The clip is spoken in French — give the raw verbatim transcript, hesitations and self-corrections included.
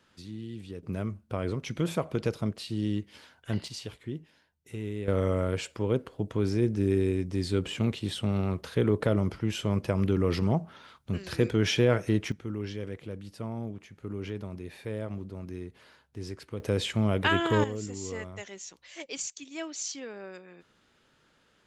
Asie, Vietnam, par exemple. Tu peux faire peut-être un petit, un petit circuit et euh, je pourrais te proposer des, des options qui sont très locales en plus en termes de logement, donc très Mhm. peu cher et tu peux loger avec l'habitant ou tu peux loger dans des fermes ou dans des, des exploitations Ah, agricoles ça ou c'est euh, intéressant. Est-ce qu'il y a aussi, euh,